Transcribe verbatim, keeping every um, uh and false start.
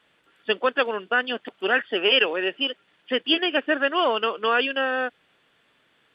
se encuentra con un daño estructural severo, es decir, se tiene que hacer de nuevo, no no hay una